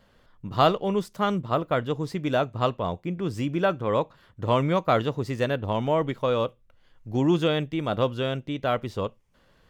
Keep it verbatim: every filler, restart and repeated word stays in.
ভাল অনুষ্ঠান ভাল কাৰ্যসূচীবিলাক ভাল পাওঁ কিন্তু যিবিলাক ধৰক ধৰ্মীয় কাৰ্যসূচী যেনে ধৰ্মৰ বিষয়ত গুৰু জয়ন্তী মাধৱ জয়ন্তী তাৰপিছত